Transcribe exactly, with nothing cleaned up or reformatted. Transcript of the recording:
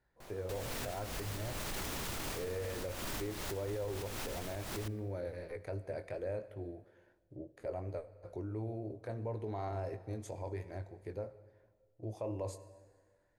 رحت قعدت هناك، آه، لفيت شوية ورحت أماكن وأكلت أكلات و... والكلام ده كله، وكان برضو مع اتنين صحابي هناك وكده وخلصت.